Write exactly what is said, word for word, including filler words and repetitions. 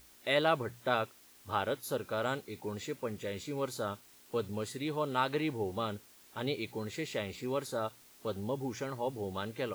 एला भट्टाक भारत सरकारान एकोणशे पंच्यायशीं वर्सा पद्मश्री हो नागरी भोवमान आनी एकोणशे श्यायशीं वर्सा पद्मभूषण हो भोवमान केलो.